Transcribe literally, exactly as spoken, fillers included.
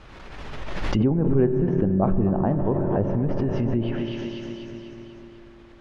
Die junge Polizistin machte den Eindruck, als müsste sie sich